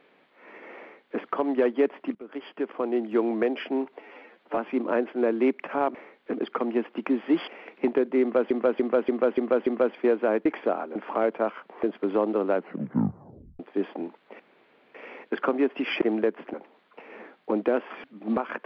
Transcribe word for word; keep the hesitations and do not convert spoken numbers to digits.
Es kommen ja jetzt die Berichte von den jungen Menschen, was sie im Einzelnen erlebt haben. Es kommen jetzt die Gesichter hinter dem, was im, was im, was im, was im, was im, was wir seit Schicksalen, Freitag insbesondere leid wissen. Es kommt jetzt die Schirm letzten. Und das macht